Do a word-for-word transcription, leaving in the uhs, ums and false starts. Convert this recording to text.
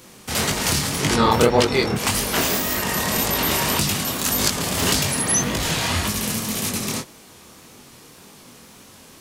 No, pero ¿por qué?